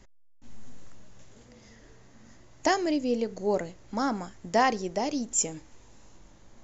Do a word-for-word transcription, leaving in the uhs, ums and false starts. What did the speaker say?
там ревели горы мама дарьи дарите